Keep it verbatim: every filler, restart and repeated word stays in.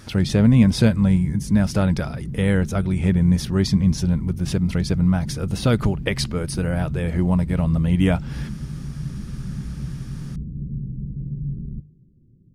three seventy, and certainly it's now starting to air its ugly head in this recent incident with the seven thirty-seven MAX. The so-called experts that are out there who want to get on the media